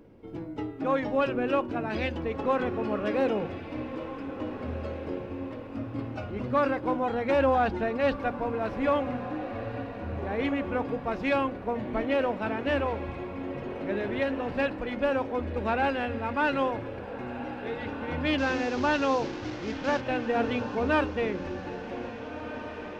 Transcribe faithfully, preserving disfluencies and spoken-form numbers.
Y hoy vuelve loca la gente y corre como reguero. Y corre como reguero hasta en esta población. Y ahí mi preocupación, compañero jaranero, que debiendo ser primero con tu jarana en la mano, te discriminan, hermano, y tratan de arrinconarte.